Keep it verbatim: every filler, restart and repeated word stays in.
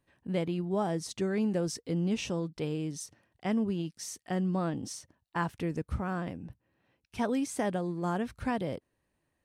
that he was during those initial days and weeks and months after the crime. Kelly said a lot of credit